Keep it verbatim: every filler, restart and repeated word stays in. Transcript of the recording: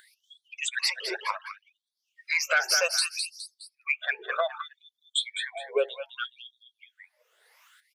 This particular company is that sensitive. We can give up to already